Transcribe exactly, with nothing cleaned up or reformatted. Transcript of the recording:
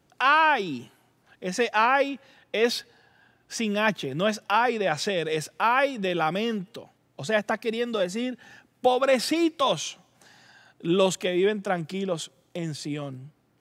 Ay. Ese ay es sin H, no es ay de hacer, es ay de lamento. O sea, está queriendo decir, pobrecitos los que viven tranquilos en Sión.